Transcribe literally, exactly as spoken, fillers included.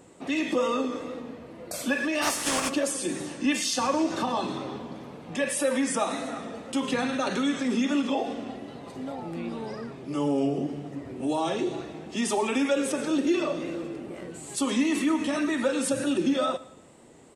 People, let me ask you one question. If Shah Rukh Khan gets a visa to Canada, do you think he will go? No. No. Why? He's already well settled here. Yes. So if you can be well settled here,